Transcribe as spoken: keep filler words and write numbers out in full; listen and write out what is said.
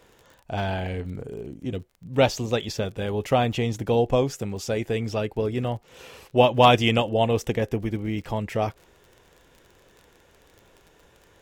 Um, you know, wrestlers, like you said there, will try and change the goalpost and will say things like, well, you know, why, why do you not want us to get the W W E contract?